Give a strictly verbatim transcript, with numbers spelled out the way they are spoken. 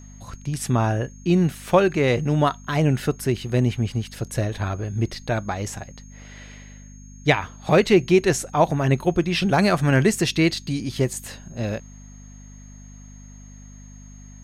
diesmal in Folge Nummer einundvierzig, wenn ich mich nicht verzählt habe, mit dabei seid. Ja, heute geht es auch um eine Gruppe, die schon lange auf meiner Liste steht, die ich jetzt äh,